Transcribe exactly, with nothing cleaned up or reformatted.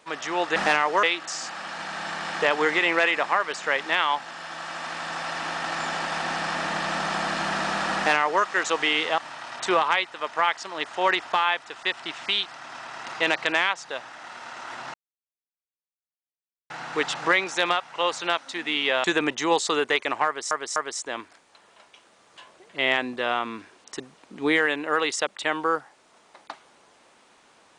A jewel in our work dates that we're getting ready to harvest right now. And our workers will be up to a height of approximately forty-five to fifty feet in a canasta, which brings them up close enough to the uh, to the medjool so that they can harvest harvest harvest them. And um, to, we are in early September.